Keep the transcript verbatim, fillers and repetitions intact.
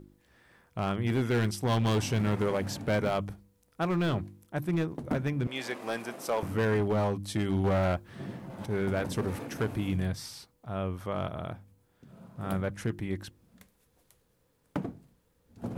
Um, either they're in slow motion or they're like sped up. I don't know. I think it, I think the music lends itself very well to uh, to that sort of trippiness of uh, uh, that trippy. Exp-